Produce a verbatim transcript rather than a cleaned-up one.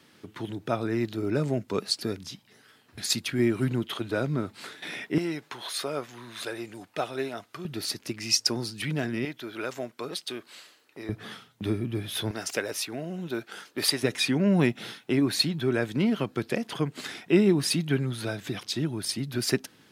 pour nous parler de l'avant-poste à Die, situé rue Notre-Dame. Et pour ça, vous allez nous parler un peu de cette existence d'une année, de l'avant-poste, de, de son installation, de, de ses actions et, et aussi de l'avenir peut-être, et aussi de nous avertir aussi de cette